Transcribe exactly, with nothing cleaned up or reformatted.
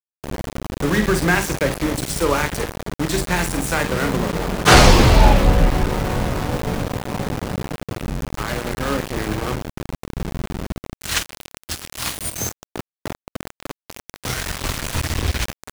The Reaper's Mass Effect fields are still active. We just passed inside their envelope. Eye of the hurricane, huh?